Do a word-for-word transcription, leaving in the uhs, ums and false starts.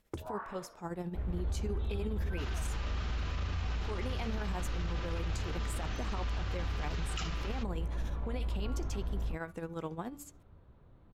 for postpartum need to increase. Courtney and her husband were willing to accept the help of their friends and family when it came to taking care of their little ones.